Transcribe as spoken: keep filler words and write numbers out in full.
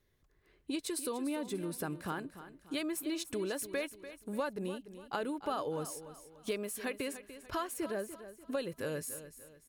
یہِ چھُ سومیاجُلو سمکھان ییٚمِس نِش ٹوُلس پٮ۪ٹھ وۄدنی اروپا اوس ییٚمِس ۂٹِس پھاسہِ رَز ؤلِتھ ٲس۔